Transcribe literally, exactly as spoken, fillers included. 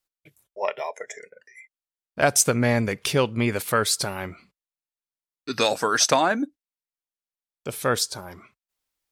What opportunity? That's the man that killed me the first time. The first time? The first time.